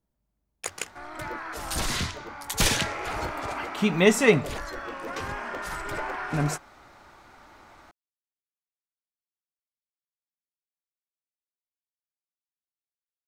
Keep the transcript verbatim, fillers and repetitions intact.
I keep missing. And I'm